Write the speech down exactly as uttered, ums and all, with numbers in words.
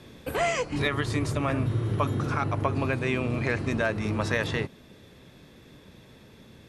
Ever since naman, pag, pag maganda yung health ni Daddy, masaya siya eh.